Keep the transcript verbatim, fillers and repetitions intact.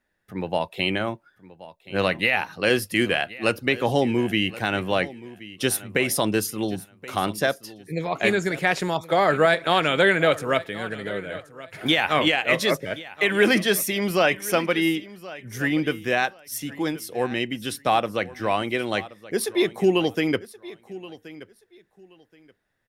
from a volcano. From a volcano. They're like, yeah, let's do that. Yeah, let's make let's a whole movie kind of like just based on this little concept. And the volcano's going to catch them off guard, right? Oh, no, they're going to know it's erupting. They're going to go there. Yeah, oh, yeah. It just, okay. it really just seems like somebody dreamed of that sequence, or maybe just thought of like drawing it and like, this would be a cool little thing to. This would be a cool little thing to.